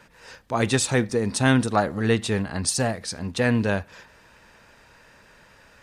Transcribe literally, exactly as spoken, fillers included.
But I just hope that in terms of like religion and sex and gender,